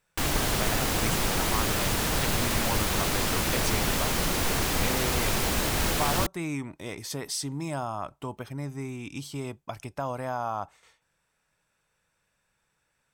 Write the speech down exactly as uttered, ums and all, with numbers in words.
Παρότι ε, σε σημεία το παιχνίδι είχε αρκετά ωραία